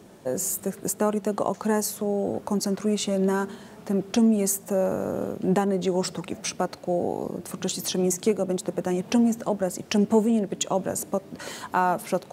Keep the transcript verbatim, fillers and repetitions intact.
Z, tych, z teorii tego okresu koncentruje się na tym, czym jest dane dzieło sztuki. W przypadku twórczości Strzemińskiego będzie to pytanie, czym jest obraz i czym powinien być obraz, a w przypadku